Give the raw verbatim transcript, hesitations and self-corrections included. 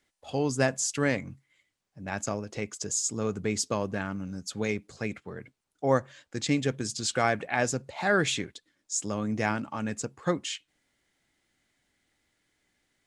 pulls that string, and that's all it takes to slow the baseball down on its way plateward. Or the changeup is described as a parachute, slowing down on its approach.